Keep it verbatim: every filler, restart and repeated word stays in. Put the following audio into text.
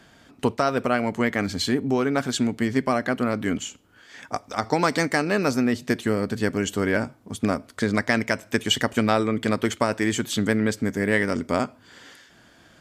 το τάδε πράγμα που έκανες εσύ μπορεί να χρησιμοποιηθεί παρακάτω εναντίον σου. Ακόμα και αν κανένας δεν έχει τέτοιο, τέτοια προϊστορία, ώστε να, ξέρεις, να κάνει κάτι τέτοιο σε κάποιον άλλον και να το έχεις παρατηρήσει ότι συμβαίνει μέσα στην εταιρεία κτλ.